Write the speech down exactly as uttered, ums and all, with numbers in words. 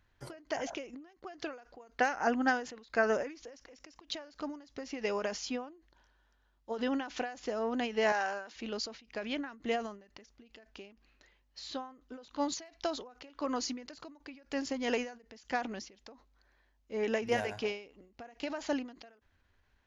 Cuenta, es que no encuentro la cuota, alguna vez he buscado, he visto, es que, es que he escuchado, es como una especie de oración o de una frase o una idea filosófica bien amplia donde te explica que son los conceptos o aquel conocimiento, es como que yo te enseñé la idea de pescar, ¿no es cierto? Eh, la idea de Ya, que, ¿para qué vas a alimentar al